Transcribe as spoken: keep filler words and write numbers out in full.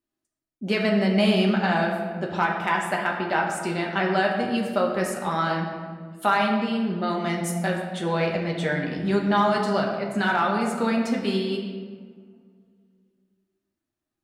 Given the name of the podcast, The Happy Dog Student, I love that you focus on finding moments of joy in the journey. You acknowledge, look, it's not always going to be